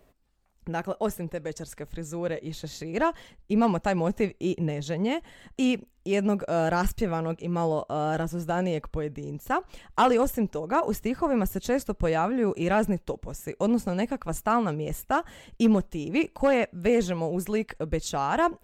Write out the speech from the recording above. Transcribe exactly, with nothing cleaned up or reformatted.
Dakle, osim te bećarske frizure i šešira, imamo taj motiv i neženje i jednog uh, raspjevanog i malo uh, razuzdanijeg pojedinca, ali osim toga u stihovima se često pojavljuju i razni toposi, odnosno nekakva stalna mjesta i motivi koje vežemo uz lik bećara